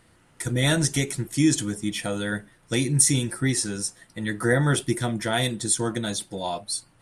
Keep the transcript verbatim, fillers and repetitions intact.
Commands get confused with each other, latency increases, and your grammars become giant disorganized blobs.